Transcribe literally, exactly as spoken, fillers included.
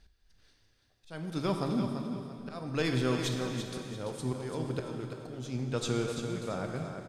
Zij moeten het wel gaan doen. Daarom bleven ze ook stil in zichzelf, terwijl je overduidelijk kon zien dat ze vermoeid waren.